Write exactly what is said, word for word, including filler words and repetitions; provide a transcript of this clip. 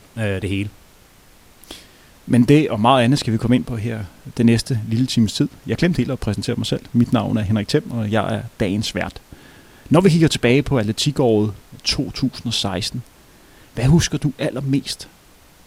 øh, det hele. Men det og meget andet skal vi komme ind på her det næste lille times tid. Jeg glemte helt at præsentere mig selv. Mit navn er Henrik Them, og jeg er dagens vært. Når vi kigger tilbage på atletikåret to tusind og seksten, hvad husker du allermest